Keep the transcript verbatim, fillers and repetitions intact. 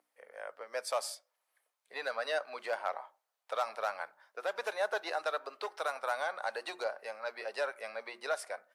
medsos. Ini namanya mujaharah, terang-terangan. Tetapi ternyata di antara bentuk terang-terangan ada juga yang Nabi ajar, yang Nabi jelaskan.